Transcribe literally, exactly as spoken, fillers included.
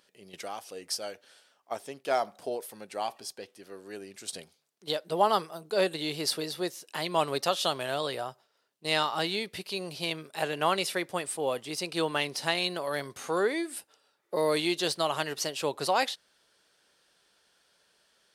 in your draft league. So I think um, Port from a draft perspective are really interesting. Yep, the one I'm I'll go to you here, Swizz, with Amon. We touched on him earlier. Now, are you picking him at a ninety-three point four? Do you think he'll maintain or improve, or are you just not one hundred percent sure? Because I actually